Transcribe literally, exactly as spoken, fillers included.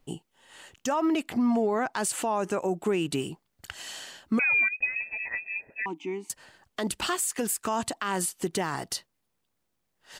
Dominic Moore as Father O'Grady, Rogers and Pascal Scott as the dad.